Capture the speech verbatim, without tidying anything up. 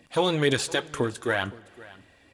Helen made a step towards Graham.